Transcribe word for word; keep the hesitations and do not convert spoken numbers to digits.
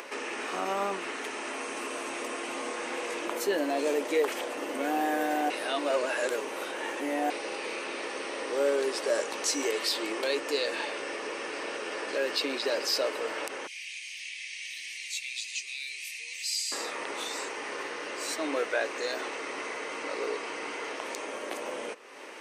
Um, that's it, and I gotta get right. Yeah, I'm well ahead of. Yeah. Where is that T X V? Right there. Gotta change that sucker. Change the dryer, of course. Somewhere back there.